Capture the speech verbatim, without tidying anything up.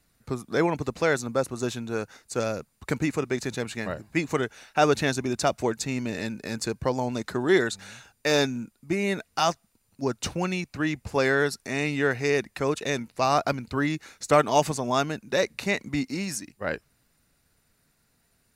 they want to put the players in the best position to to compete for the Big Ten championship game, right. compete for the have a chance to be the top four team and and, and to prolong their careers, mm-hmm. and being out with twenty-three players and your head coach and five, I mean three starting offensive linemen, that can't be easy. Right.